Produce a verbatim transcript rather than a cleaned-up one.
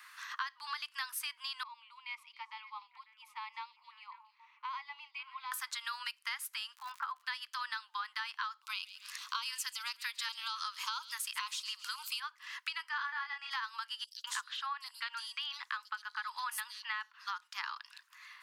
at bumalik ng Sydney noong Lunes ikadalawamput isa ng Hunyo. Aalamin din mula sa genomic testing kung kaugnay ito ng Bondi outbreak. Ayon sa Director General of Health na si Ashley Bloomfield, pinag-aaralan nila ang magiging aksyon at ganun din ang pagkakaroon ng snap lockdown.